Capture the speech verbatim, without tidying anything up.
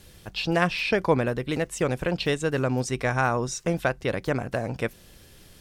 Nasce come la declinazione francese della musica house e infatti era chiamata anche